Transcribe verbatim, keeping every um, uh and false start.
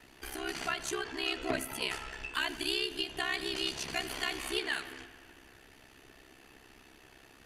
Почетные гости. Андрей Витальевич Константинов.